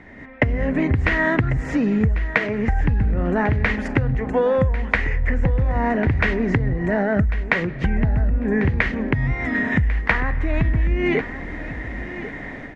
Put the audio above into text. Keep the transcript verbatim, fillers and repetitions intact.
Every time I see your face, girl, I lose control, cause I got a crazy love for you. I can't eat